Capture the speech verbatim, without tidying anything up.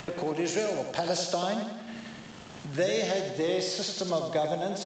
called Israel or Palestine. They had their system of governance.